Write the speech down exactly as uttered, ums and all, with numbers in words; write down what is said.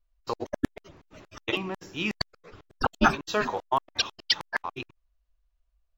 So the game is easy. In circle on top.